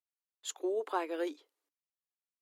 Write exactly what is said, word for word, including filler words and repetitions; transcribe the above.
skruebrækkeri,